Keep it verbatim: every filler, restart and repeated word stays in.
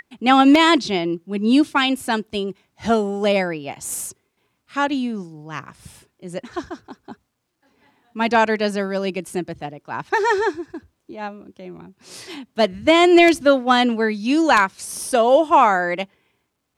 Now imagine when you find something hilarious. How do you laugh? Is it, my daughter does a really good sympathetic laugh. Yeah, okay, Mom. But then there's the one where you laugh so hard